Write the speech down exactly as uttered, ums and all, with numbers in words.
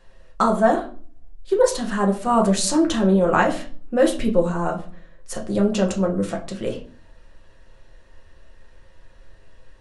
Other? You must have had a father sometime in your life. Most people have, said the young gentleman reflectively.